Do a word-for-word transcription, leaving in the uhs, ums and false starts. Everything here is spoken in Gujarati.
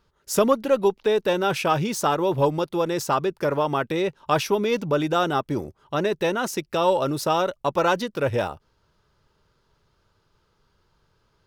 સમુદ્રગુપ્તે તેના શાહી સાર્વભૌમત્વને સાબિત કરવા માટે અશ્વમેધ બલિદાન આપ્યું અને તેના સિક્કાઓ અનુસાર, અપરાજિત રહ્યા.